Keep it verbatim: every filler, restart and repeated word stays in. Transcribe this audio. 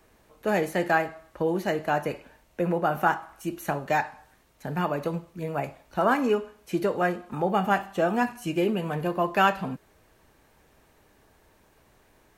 都係世界普世價值，並冇辦法接受嘅。陳柏惟仲認為，台灣要持續為冇辦法掌握自己命運嘅國家同